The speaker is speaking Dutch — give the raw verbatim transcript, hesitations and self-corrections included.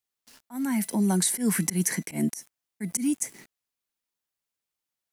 Anna heeft onlangs veel verdriet gekend. Verdriet